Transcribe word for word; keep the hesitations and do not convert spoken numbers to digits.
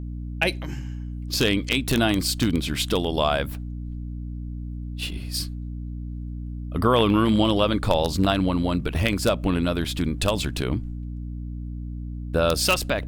I saying eight to nine students are still alive. Jeez. A girl in room one eleven calls nine one one but hangs up when another student tells her to. The suspect